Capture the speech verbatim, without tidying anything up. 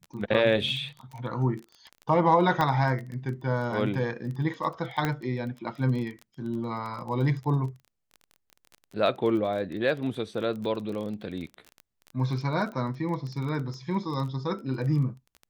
ماشي. هتحرقهولي. طيب هقول لك على حاجه، انت انت انت, قول. انت ليك في اكتر حاجه في ايه يعني، في الافلام ايه، في ال... ولا ليك في كله؟ لا كله عادي، لا في المسلسلات برضو لو انت ليك. مسلسلات، انا في مسلسلات، بس في مسلسلات مسلسلات القديمه.